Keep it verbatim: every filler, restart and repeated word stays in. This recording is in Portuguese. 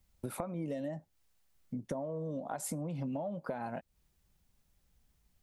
família, né? Então, assim, um irmão, cara,